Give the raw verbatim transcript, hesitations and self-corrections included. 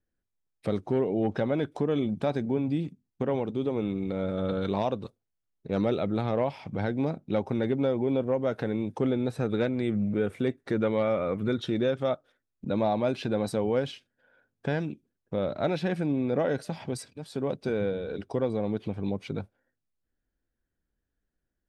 فالكرة، وكمان الكرة اللي بتاعت الجون دي كرة مردودة من آه، العارضة. يامال قبلها راح بهجمة، لو كنا جبنا الجون الرابع كان كل الناس هتغني بفليك، ده ما فضلش يدافع، ده ما عملش، ده ما سواش. فاهم؟ فأنا شايف إن رأيك صح، بس في نفس الوقت آه، الكرة ظلمتنا في الماتش ده.